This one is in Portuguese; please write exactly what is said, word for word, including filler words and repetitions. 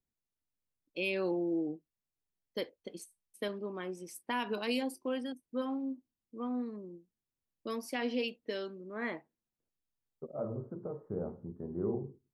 eu te- te- estando mais estável, aí as coisas vão, vão, vão se ajeitando, não é? Ah, você está certo, entendeu?